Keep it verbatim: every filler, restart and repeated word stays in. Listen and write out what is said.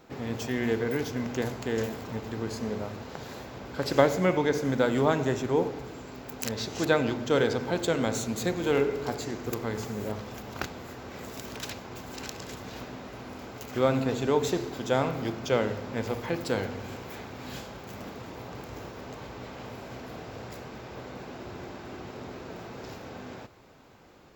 주일 예배를 주님께 함께 드리고 있습니다. 같이 말씀을 보겠습니다. 요한계시록 십구 장 육 절에서 팔 절 말씀 세 구절 같이 읽도록 하겠습니다. 요한계시록 십구 장 육 절에서 팔 절.